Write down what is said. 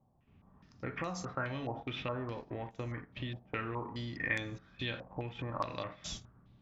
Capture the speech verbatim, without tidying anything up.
The class assignment was to study about Walter Makepeace, Gerard Ee and Syed Hossain Atlas.